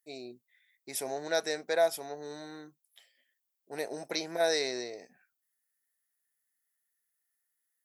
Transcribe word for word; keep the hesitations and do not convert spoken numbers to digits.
y, y somos una témpera, somos un, un, un prisma de, de,